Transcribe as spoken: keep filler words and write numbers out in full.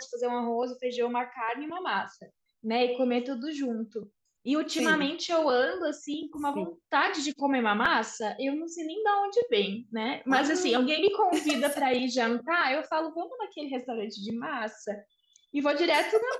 fazer um arroz, um feijão, uma carne e uma massa, né? E comer tudo junto. E ultimamente Sim. eu ando, assim, com uma Sim. vontade de comer uma massa, eu não sei nem de onde vem, né? Mas, ah. assim, alguém me convida para ir jantar, eu falo, vamos naquele restaurante de massa? E vou direto na